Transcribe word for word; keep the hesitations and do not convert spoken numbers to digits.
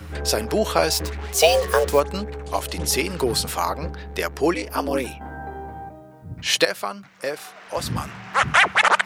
Sein Buch heißt Zehn Antworten auf die zehn großen Fragen der Polyamorie. Stefan F. Osman.